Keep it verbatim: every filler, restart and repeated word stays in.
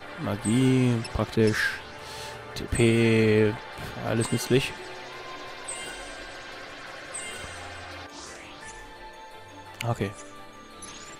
Magie, praktisch. T P, alles nützlich. Okay.